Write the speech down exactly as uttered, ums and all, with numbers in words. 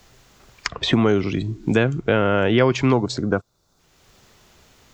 всю мою жизнь, да. Я очень много всегда